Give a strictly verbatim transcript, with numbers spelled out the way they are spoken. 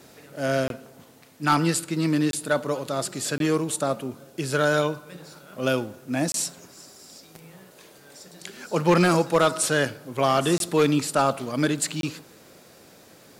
náměstkyni ministra pro otázky seniorů státu Izrael Leu Ness, odborného poradce vlády Spojených států amerických